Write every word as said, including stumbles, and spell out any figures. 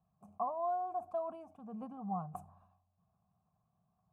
all the stories to the little ones.